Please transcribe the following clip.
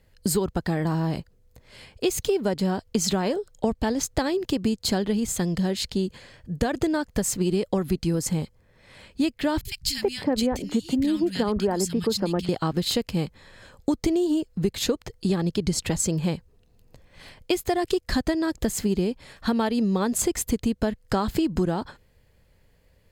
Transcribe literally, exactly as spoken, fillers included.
जोर पकड़ रहा है। इसकी वजह इजराइल और पैलेस्टाइन के बीच चल रही संघर्ष की दर्दनाक तस्वीरें और वीडियोस हैं। ये ग्राफिक छवियां जितनी ही ग्राउंड रियलिटी को समझने आवश्यक हैं, उतनी ही विक्षुब्ध यानी कि डिस्ट्रेसिंग हैं। इस तरह की खतरनाक तस्वीरें हमारी मानसिक स्थिति पर काफ़ी बुरा